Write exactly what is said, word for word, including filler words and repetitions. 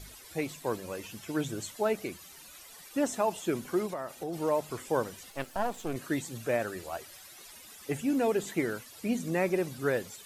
paste formulation to resist flaking. This helps to improve our overall performance and also increases battery life. If you notice here, these negative grids